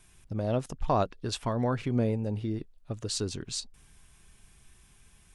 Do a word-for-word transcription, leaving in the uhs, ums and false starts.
The man of the pot is far more humane than he of the scissors.